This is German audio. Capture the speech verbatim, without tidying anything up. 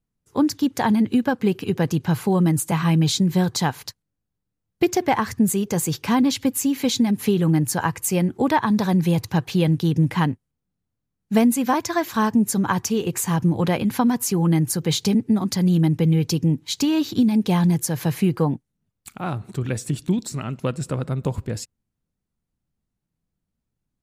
und gibt einen Überblick über die Performance der heimischen Wirtschaft. Bitte beachten Sie, dass ich keine spezifischen Empfehlungen zu Aktien oder anderen Wertpapieren geben kann. Wenn Sie weitere Fragen zum A T X haben oder Informationen zu bestimmten Unternehmen benötigen, stehe ich Ihnen gerne zur Verfügung. Ah, du lässt dich duzen, antwortest aber dann doch per Sie.